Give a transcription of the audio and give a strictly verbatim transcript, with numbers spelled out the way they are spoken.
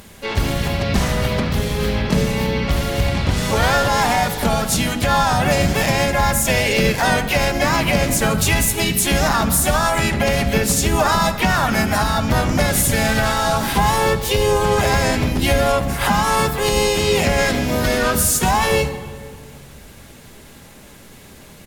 Well, I have called you darling, and I say it again and again. So kiss me till I'm sorry, babe, that you are gone and I'm a mess. And I'll hold you and you'll hold me and we'll stay